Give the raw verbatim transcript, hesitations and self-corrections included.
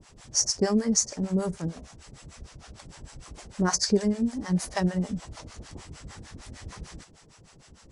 stillness and movement, masculine and feminine.